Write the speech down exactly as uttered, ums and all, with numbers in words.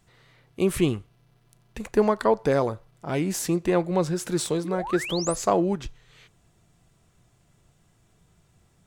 Enfim, tem que ter uma cautela. Aí sim tem algumas restrições na questão da saúde.